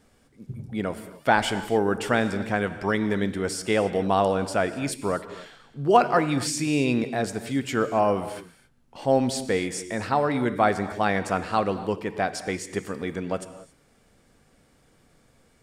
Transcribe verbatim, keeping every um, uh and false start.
you know, fashion forward trends and kind of bring them into a scalable model inside Eastbrook. What are you seeing as the future of home space, and how are you advising clients on how to look at that space differently than let's